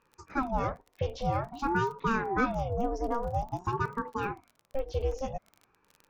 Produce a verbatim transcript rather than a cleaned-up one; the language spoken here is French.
Rien, futur, jamaïcain, malais, néo-zélandais et singapourien, utilisez